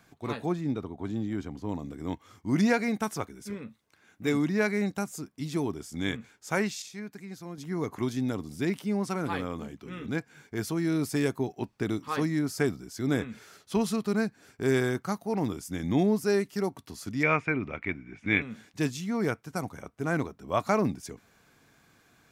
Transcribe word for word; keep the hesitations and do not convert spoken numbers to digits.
これ個人だとか個人事業者もそうなんだけど売り上げに立つわけですよ。うんで売上に立つ以上ですね、うん、最終的にその事業が黒字になると税金を納めなきゃならないというね、はいうん、えそういう制約を負ってる、はい、そういう制度ですよね、うん、そうするとね、えー、過去のですね納税記録とすり合わせるだけでですね、うん、じゃあ事業やってたのかやってないのかって分かるんですよ。